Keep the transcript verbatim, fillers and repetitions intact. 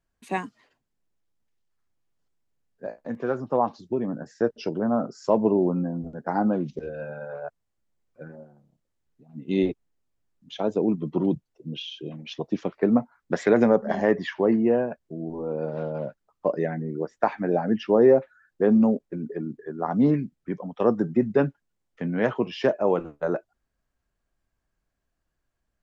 ف انت لازم طبعا تصبري، من اساسيات شغلنا الصبر، وان نتعامل ب آه، يعني ايه، مش عايز اقول ببرود، مش يعني مش لطيفه الكلمه، بس لازم ابقى مم. هادي شويه و يعني واستحمل العميل شويه، لانه ال- ال- العميل بيبقى متردد جدا في انه ياخد الشقه ولا لا.